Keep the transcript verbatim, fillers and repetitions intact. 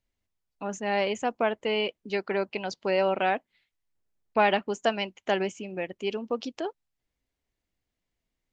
O sea, esa parte yo creo que nos puede ahorrar para justamente tal vez invertir un poquito.